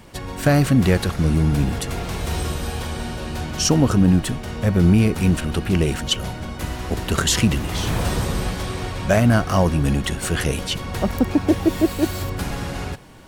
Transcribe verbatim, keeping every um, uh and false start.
vijfendertig miljoen minuten. Sommige minuten hebben meer invloed op je levensloop, op de geschiedenis. Bijna al die minuten vergeet je.